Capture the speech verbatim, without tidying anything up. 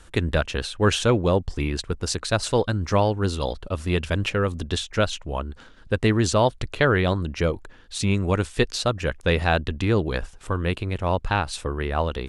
and Duchess were so well pleased with the successful and droll result of the adventure of the Distressed One that they resolved to carry on the joke, seeing what a fit subject they had to deal with for making it all pass for reality.